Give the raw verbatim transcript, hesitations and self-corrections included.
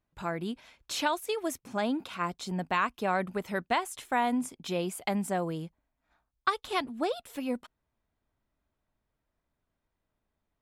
party, Chelsea was playing catch in the backyard with her best friends, Jace and Zoe. I can't wait for your...